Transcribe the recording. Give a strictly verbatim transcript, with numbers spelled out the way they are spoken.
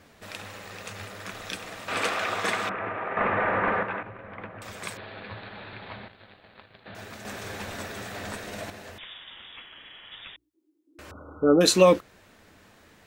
Now this log